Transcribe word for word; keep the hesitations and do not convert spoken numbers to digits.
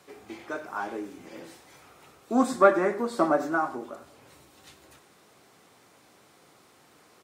दिक्कत आ रही है, उस वजह को समझना होगा।